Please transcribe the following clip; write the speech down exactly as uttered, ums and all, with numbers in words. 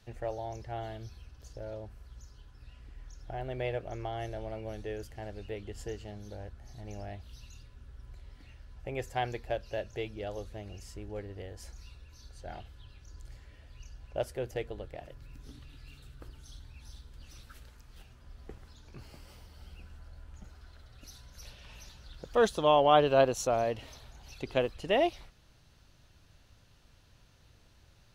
for a long time. So finally made up my mind on what I'm going to do. It's kind of a big decision, but anyway, I think it's time to cut that big yellow thing and see what it is. So let's go take a look at it. First of all, why did I decide to cut it today?